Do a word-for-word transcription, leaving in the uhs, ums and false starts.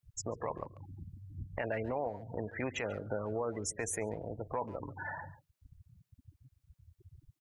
it's no problem. And I know in future the world is facing the problem.